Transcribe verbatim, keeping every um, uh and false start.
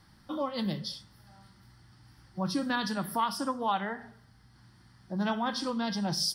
One more image. I want you to imagine a faucet of water, and then I want you to imagine a